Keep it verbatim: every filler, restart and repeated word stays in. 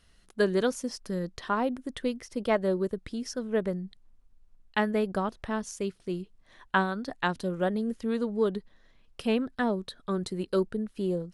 The little sister tied the twigs together with a piece of ribbon, and they got past safely, and, after running through the wood, came out onto the open field.